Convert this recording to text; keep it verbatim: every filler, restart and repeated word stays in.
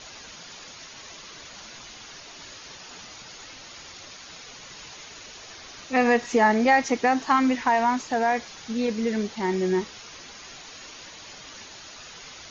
Evet, yani gerçekten tam bir hayvansever diyebilirim kendime.